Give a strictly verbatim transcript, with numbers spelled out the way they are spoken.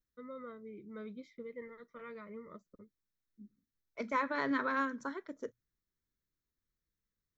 هما ما, بي... ما بيجيش في بالي ان انا اتفرج عليهم اصلا. انت عارفه انا بقى هنصحك